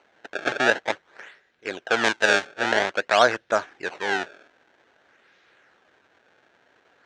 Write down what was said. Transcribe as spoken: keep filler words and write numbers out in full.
asiasta. En kommentoi enää tätä aihetta, jos ei